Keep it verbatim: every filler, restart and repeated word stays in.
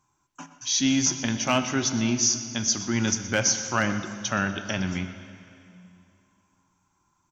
She's Enchantra's niece and Sabrina's best friend turned enemy.